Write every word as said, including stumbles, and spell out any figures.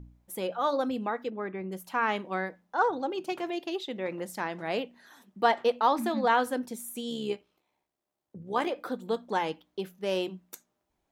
say, oh, let me market more during this time, or, oh, let me take a vacation during this time, right? But it also mm-hmm. allows them to see what it could look like if they